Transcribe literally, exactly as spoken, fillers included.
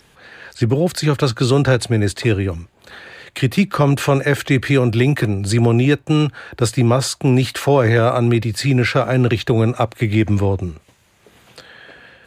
Sie beruft sich auf das Gesundheitsministerium. Kritik kommt von F D P und Linken. Sie monierten, dass die Masken nicht vorher an medizinische Einrichtungen abgegeben wurden.